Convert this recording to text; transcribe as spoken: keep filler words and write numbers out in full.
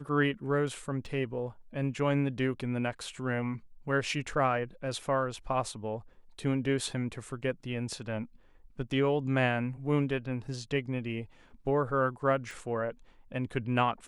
Marguerite rose from table and joined the Duke in the next room, where she tried, as far as possible, to induce him to forget the incident, but the old man, wounded in his dignity, bore her a grudge for it, and could not